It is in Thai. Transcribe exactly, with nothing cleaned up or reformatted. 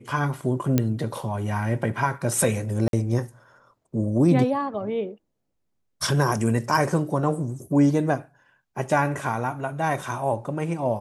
ภาคฟู้ดคนหนึ่งจะขอย้ายไปภาคเกษตรหรืออะไรอย่างเงี้ยหูยดูยายากเหรอพี่ขนาดอยู่ในใต้เครื่องกลนะหูคุยกันแบบอาจารย์ขารับรับได้ขาออกก็ไม่ให้ออก